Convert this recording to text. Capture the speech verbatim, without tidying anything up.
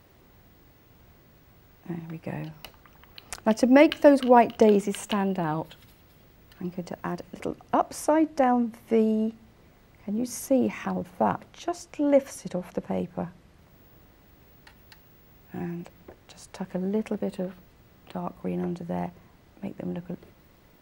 There we go. Now to make those white daisies stand out, I'm going to add a little upside down V. Can you see how that just lifts it off the paper? And just tuck a little bit of dark green under there, make them look a